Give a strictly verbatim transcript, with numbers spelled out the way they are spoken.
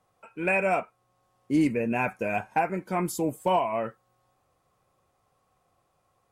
let up, even after having come so far.